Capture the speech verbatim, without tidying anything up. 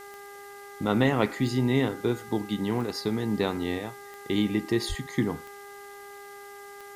Ma mère a cuisiné un bœuf bourguignon la semaine dernière et il était succulent.